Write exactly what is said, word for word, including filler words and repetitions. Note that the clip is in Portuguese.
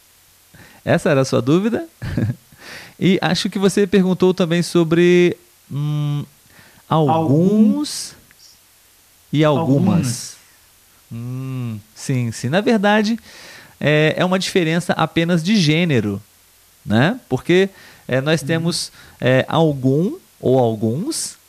Essa era a sua dúvida? E acho que você perguntou também sobre hum, alguns e algumas. Hum, sim, sim. Na verdade, é, é uma diferença apenas de gênero, né? Porque é, nós temos é, algum ou alguns